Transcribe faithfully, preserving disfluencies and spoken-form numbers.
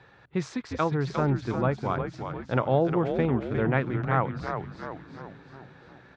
His six elder sons did likewise, and all were famed for their knightly prowess.